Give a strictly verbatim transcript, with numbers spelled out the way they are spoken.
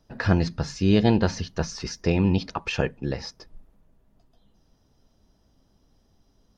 kann es passieren, dass sich das System nicht abschalten lässt.